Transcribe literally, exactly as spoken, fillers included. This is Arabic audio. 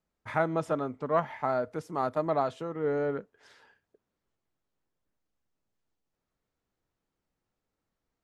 حال مثلا تروح تسمع تامر عاشور.